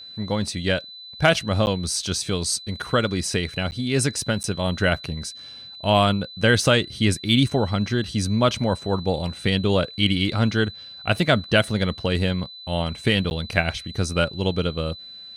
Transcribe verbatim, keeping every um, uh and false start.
from going to yet. Patrick Mahomes just feels incredibly safe. Now, he is expensive on DraftKings. On their site, he is eighty-four hundred. He's much more affordable on FanDuel at eighty-eight hundred. I think I'm definitely going to play him on FanDuel in cash because of that little bit of a